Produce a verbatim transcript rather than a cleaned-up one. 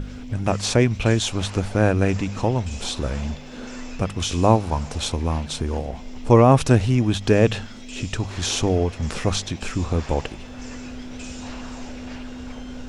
In that same place was the fair Lady Colombe slain, that was love unto Sir Lanceor. For after he was dead, she took his sword and thrust it through her body.